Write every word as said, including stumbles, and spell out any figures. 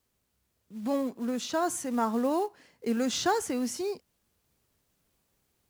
Bon, le chat, c'est Marlowe. Et le chat, c'est aussi